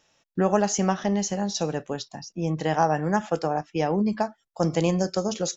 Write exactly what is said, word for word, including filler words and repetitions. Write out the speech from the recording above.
Luego las imágenes eran sobrepuestas y entregaban una fotografía única conteniendo todos los